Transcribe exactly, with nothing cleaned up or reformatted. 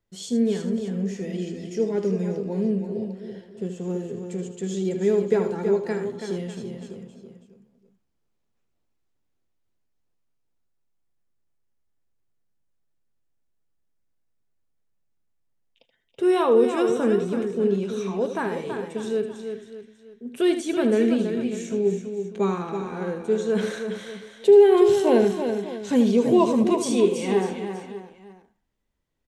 新娘同学也一句话都没有问过，就是说，就就是也没有表达过感谢什么的。对呀，我觉得很离谱，你好歹就是最基本的礼数吧，就是就让人很很疑惑，很不解。